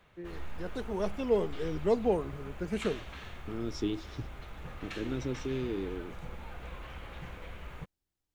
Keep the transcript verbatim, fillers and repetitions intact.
Eh, ¿Ya te jugaste lo, el Bloodborne en el PlayStation? Ah, sí. Apenas hace